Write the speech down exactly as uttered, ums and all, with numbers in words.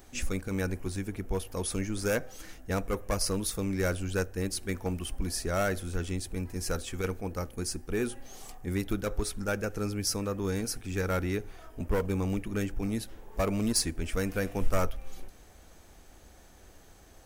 A gente foi encaminhado, inclusive, aqui para o Hospital São José, e há uma preocupação dos familiares dos detentes, bem como dos policiais, os agentes penitenciários que tiveram contato com esse preso, em virtude da possibilidade da transmissão da doença, que geraria um problema muito grande para o município. A gente vai entrar em contato